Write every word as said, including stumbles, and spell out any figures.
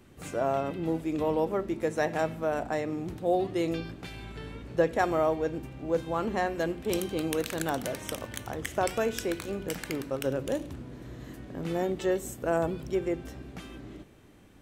It's uh, moving all over because I have uh, I am holding the camera with with one hand and painting with another. So I start by shaking the tube a little bit and then just um, give it